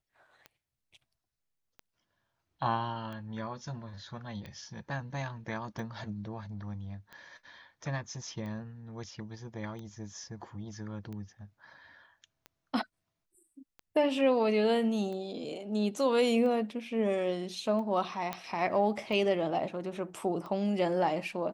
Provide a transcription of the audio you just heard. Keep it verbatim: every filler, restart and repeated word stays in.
啊，你要这么说那也是，但那样得要等很多很多年，在那之前，我岂不是得要一直吃苦，一直饿肚子？但是我觉得你你作为一个就是生活还还 OK 的人来说，就是普通人来说，